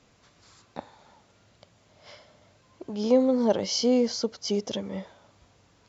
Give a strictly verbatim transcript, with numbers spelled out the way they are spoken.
гимн россии с субтитрами